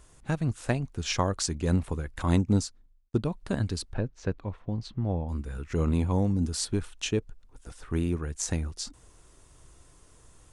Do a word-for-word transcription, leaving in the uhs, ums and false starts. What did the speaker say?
Having thanked the sharks again for their kindness, the doctor and his pet set off once more on their journey home in the swift ship with the three red sails.